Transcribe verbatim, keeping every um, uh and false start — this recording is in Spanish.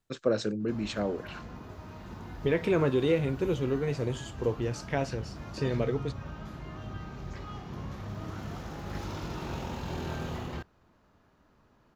pues para hacer un baby shower. Mira que la mayoría de gente lo suele organizar en sus propias casas. Sin embargo, pues